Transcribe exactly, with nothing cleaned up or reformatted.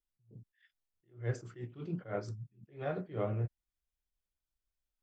E o resto feito tudo em casa. Não tem nada pior, né?